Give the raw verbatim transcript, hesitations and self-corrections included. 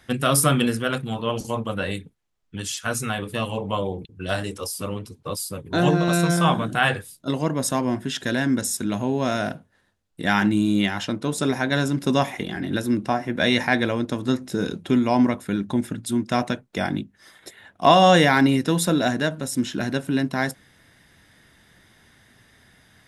انت اصلا بالنسبه لك موضوع الغربه ده ايه؟ مش حاسس ان هيبقى فيها غربه والاهل يتاثروا وانت تتاثر؟ الغربه اصلا صعبه انت آه عارف. الغربة صعبة مفيش كلام، بس اللي هو يعني عشان توصل لحاجة لازم تضحي، يعني لازم تضحي بأي حاجة. لو انت فضلت طول عمرك في الكومفورت زون بتاعتك يعني اه يعني توصل لأهداف، بس مش الأهداف اللي انت عايز